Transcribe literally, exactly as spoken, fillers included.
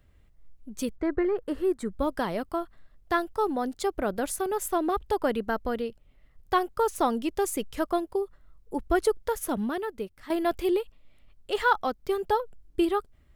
ଯେତେବେଳେ ଏହି ଯୁବ ଗାୟକ ତାଙ୍କ ମଞ୍ଚ ପ୍ରଦର୍ଶନ ସମାପ୍ତ କରିବା ପରେ ତାଙ୍କ ସଙ୍ଗୀତ ଶିକ୍ଷକଙ୍କୁ ଉପଯୁକ୍ତ ସମ୍ମାନ ଦେଖାଇନଥିଲେ, ଏହା ଅତ୍ୟନ୍ତ ବିରକ୍